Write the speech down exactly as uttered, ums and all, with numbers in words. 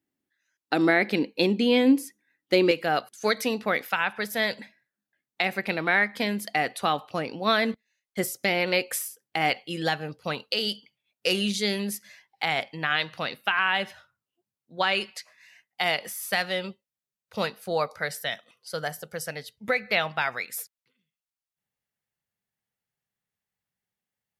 American Indians, they make up fourteen point five percent. African Americans at twelve point one. Hispanics at eleven point eight. Asians at nine point five. White at seven point four percent. So that's the percentage breakdown by race.